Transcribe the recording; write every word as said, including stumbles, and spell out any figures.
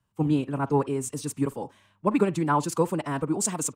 for me, Lerato, is, is just beautiful. What we're going to do now is just go for an ad, but we also have a